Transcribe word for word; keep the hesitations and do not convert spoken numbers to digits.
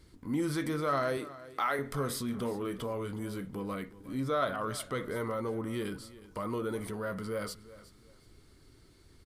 Music is alright. I personally don't relate to all his music, but like he's alright. I respect him. I know what he is, but I know that nigga can rap his ass.